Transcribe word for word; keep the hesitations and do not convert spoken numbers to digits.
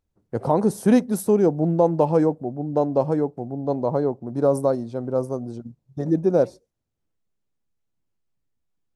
Ya kanka sürekli soruyor. Bundan daha yok mu? Bundan daha yok mu? Bundan daha yok mu? Biraz daha yiyeceğim, biraz daha yiyeceğim. Delirdiler.